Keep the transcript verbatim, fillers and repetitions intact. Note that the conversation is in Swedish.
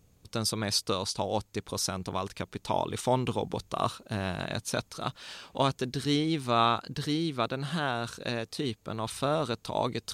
Den som är störst har åttio procent av allt kapital i fondrobotar eh, et cetera. Och att driva, driva den här eh, typen av företag